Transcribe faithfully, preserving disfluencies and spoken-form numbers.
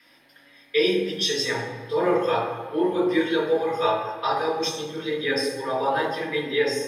Эй, питчӗсем, тӑрӑр-ха, урвӑ пирлӗ пӑхӑр-ха, ака пуҫне тӳрлекес, урапана тирпентес.